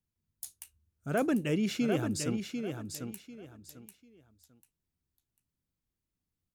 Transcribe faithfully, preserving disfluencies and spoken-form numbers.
Rabin ɗari shi ne hamsin.